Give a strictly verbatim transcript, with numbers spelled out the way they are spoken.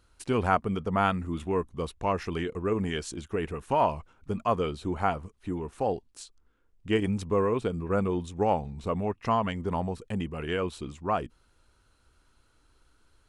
still happen that the man whose work thus partially erroneous is greater far than others who have fewer faults. Gainsborough's and Reynolds' wrongs are more charming than almost anybody else's right.